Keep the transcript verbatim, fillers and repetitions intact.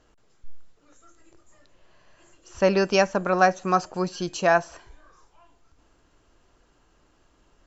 салют я собралась в москву сейчас